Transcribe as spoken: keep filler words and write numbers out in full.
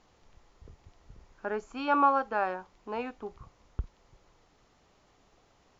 россия молодая на ютуб